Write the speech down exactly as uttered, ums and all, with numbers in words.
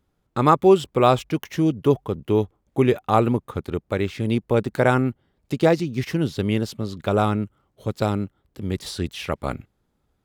اما پوٚز پلاسٹک چھُ دۄہ کھۄتہٕ دۄہ کُلہِ عالمہٕ خٲطرٕ پریشٲنی پٲدٕ کران تِکیازِ یہِ چھُنہٕ زٔمیٖنس منٛز گلان، ہۄژان تہٕ میژِ سۭتۍ شرٛپان۔